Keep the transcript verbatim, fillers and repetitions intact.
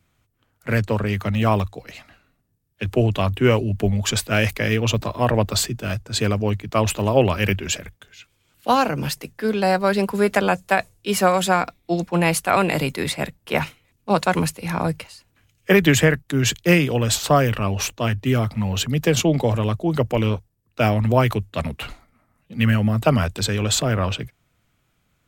retoriikan jalkoihin. Et puhutaan työuupumuksesta ja ehkä ei osata arvata sitä, että siellä voikin taustalla olla erityisherkkyys. Varmasti kyllä, ja voisin kuvitella, että iso osa uupuneista on erityisherkkiä. Olet varmasti ihan oikeassa. Erityisherkkyys ei ole sairaus tai diagnoosi. Miten sun kohdalla, kuinka paljon tämä on vaikuttanut? Nimenomaan tämä, että se ei ole sairaus.